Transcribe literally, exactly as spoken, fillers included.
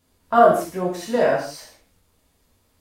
anspråkslös